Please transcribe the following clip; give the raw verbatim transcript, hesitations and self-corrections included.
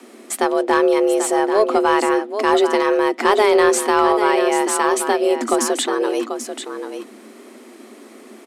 Stavo Damjan iz Vukovara, kažite nam kada je nastao ovaj sastav i tko su članovi?